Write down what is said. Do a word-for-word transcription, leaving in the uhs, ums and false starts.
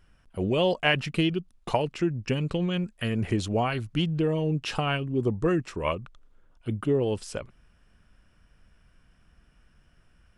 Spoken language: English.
A well-educated, cultured gentleman and his wife beat their own child with a birch rod, a girl of seven.